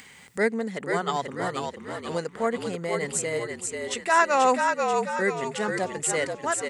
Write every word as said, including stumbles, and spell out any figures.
Bergman had Bergman won all the money, all the money, and when the porter when came the porter in and said, in and said, Chicago, Chicago, Bergman jumped up and said, what,